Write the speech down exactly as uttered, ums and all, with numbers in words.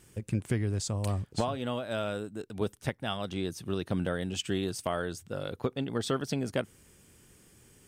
that can figure this all out. So. Well, you know, uh, th- with technology, it's really come into our industry as far as the equipment we're servicing has got